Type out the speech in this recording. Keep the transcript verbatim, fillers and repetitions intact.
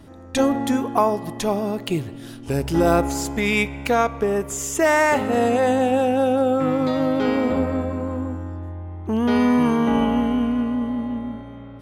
Don't do all the talking, let love speak up itself. Mm.